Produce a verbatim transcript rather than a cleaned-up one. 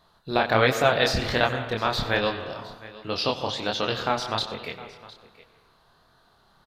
La cabeza es ligeramente más redonda, los ojos y las orejas más pequeños.